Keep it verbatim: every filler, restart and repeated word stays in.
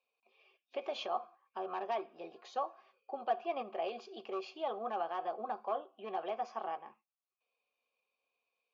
Fet això, el margall i el llicsó competien entre ells i creixia alguna vegada una col i una bleda serrana.